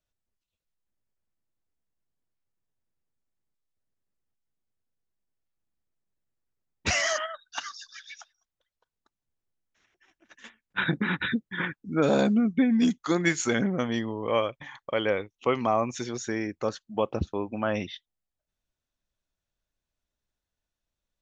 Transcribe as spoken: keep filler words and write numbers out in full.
Não, não tem nem condições, meu amigo. Ó, olha, foi mal. Não sei se você torce pro Botafogo, mas